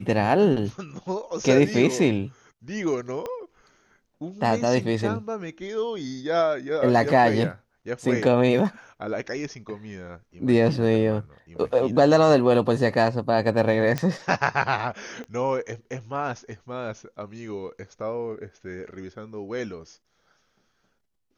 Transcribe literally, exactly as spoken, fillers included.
Literal. ¿no? O Qué sea, digo, difícil. digo, ¿no? Un Está, está mes sin difícil. chamba me quedo y ya, ya, En la ya fue calle, ya. Ya sin fue. comida. A la calle sin comida. Dios Imagínate, mío. hermano. U- u- Guárdalo Imagínate. del vuelo por si acaso, para que te regreses. No, es, es más, es más, amigo. He estado este, revisando vuelos.